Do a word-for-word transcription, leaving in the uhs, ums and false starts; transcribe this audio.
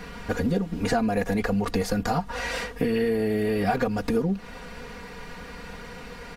kan jedhu isaan mari'atanii kan murteessan ta'a. Haga ammatti garuu